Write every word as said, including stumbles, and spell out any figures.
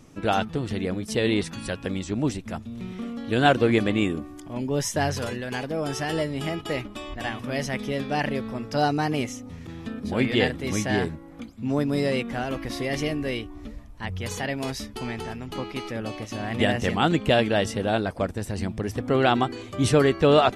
Un rato, sería muy chévere escuchar también su música. Leonardo, bienvenido. Un gustazo, Leonardo González, mi gente. Naranjuez, aquí del barrio, con toda manis. Soy muy bien, un artista muy bien. Muy, muy dedicado a lo que estoy haciendo y aquí estaremos comentando un poquito de lo que se va a venir haciendo. De antemano hay que agradecer a la Cuarta Estación por este programa y sobre todo a